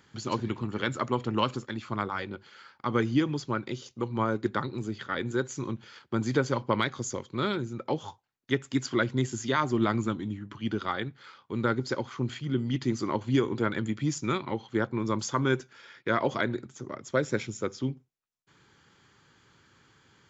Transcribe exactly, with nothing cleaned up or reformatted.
ein bisschen auch wie eine Konferenz abläuft, dann läuft das eigentlich von alleine. Aber hier muss man echt nochmal Gedanken sich reinsetzen und man sieht das ja auch bei Microsoft, ne? Die sind auch, jetzt geht es vielleicht nächstes Jahr so langsam in die Hybride rein und da gibt es ja auch schon viele Meetings und auch wir unter den M V Ps, ne? Auch wir hatten in unserem Summit ja auch ein, zwei Sessions dazu.